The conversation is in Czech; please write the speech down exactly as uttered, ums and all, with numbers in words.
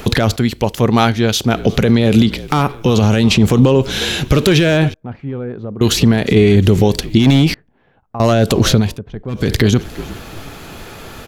podcastových platformách, že jsme o Premier League a o zahraničním fotbalu, protože na chvíli zabrousíme i do vod jiných, ale to už se nechte překvapit. Každopádně